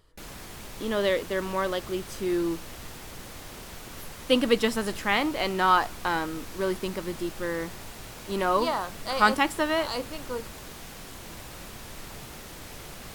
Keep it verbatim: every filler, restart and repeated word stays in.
you know, they're they're more likely to think of it just as a trend and not um, really think of the deeper, you know, yeah, context I, I, of it. I think, like,